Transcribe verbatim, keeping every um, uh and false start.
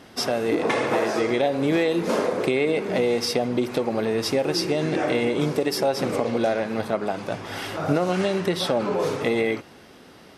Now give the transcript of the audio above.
De, de, de gran nivel que eh, se han visto, como les decía recién, eh, interesadas en formular en nuestra planta. Normalmente son eh,